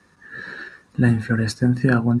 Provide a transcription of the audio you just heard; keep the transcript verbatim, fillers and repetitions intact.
La inflorescencia aguanta